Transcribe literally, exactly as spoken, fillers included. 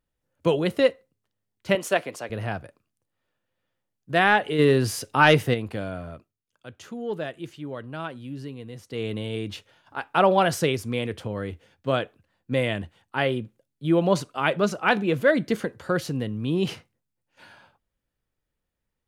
But with it, ten seconds, I can have it. That is, I think, uh, a tool that if you are not using in this day and age, I, I don't want to say it's mandatory, but man, I you almost I must I'd be a very different person than me